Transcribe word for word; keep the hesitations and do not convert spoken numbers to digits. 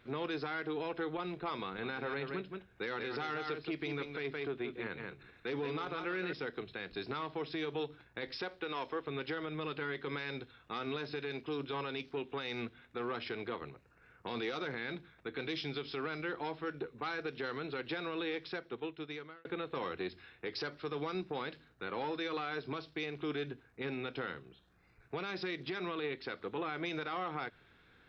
no desire to alter one comma in that arrangement. They are desirous of keeping the faith to the end. They will not, under any circumstances now foreseeable, accept an offer from the German military command unless it includes on an equal plane the Russian government. On the other hand, the conditions of surrender offered by the Germans are generally acceptable to the American authorities, except for the one point that all the Allies must be included in the terms. When I say generally acceptable, I mean that our high...